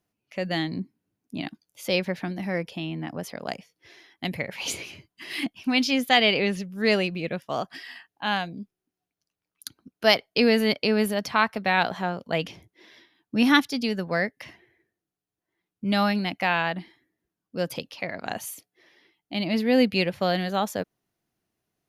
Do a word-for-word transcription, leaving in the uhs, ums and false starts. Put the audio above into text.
could then, you know, save her from the hurricane that was her life. I'm paraphrasing. When she said it, it was really beautiful. Um, but it was a, it was a talk about how, like, we have to do the work knowing that God will take care of us. And it was really beautiful. And it was also